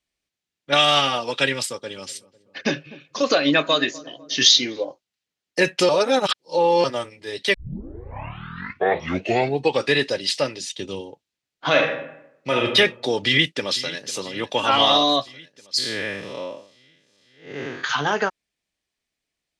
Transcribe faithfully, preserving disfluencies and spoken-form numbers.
ああ、わかりますわかります。コウさん田舎ですか？出身は。えっと、我が家なんで、結構、横浜とか出れたりしたんですけど、はい。まあでも結構ビビってましたね、その横浜。ああ。神奈川